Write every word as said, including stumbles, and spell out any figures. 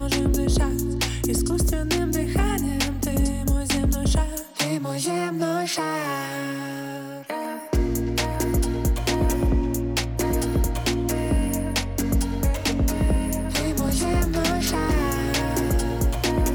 Можем дышать искусственным дыханием. Ты мой земной шар, ты мой земной шар. Ты мой земной шар.